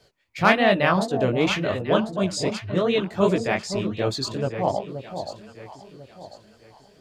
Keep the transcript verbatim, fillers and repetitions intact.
China announced a donation of one point six million COVID vaccine doses to Nepal.